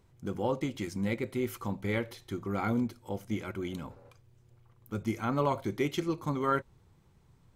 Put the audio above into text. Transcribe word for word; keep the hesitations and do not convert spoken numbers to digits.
The voltage is negative compared to ground of the Arduino. But the analog to digital converter